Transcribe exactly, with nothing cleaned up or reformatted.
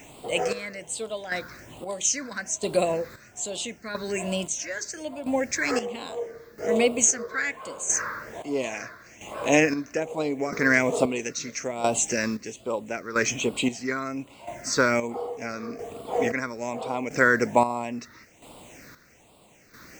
again, it's sort of like where she wants to go, so she probably needs just a little bit more training, huh? Or maybe some practice. Yeah, and definitely walking around with somebody that she trusts and just build that relationship. She's young, so um, you're going to have a long time with her to bond.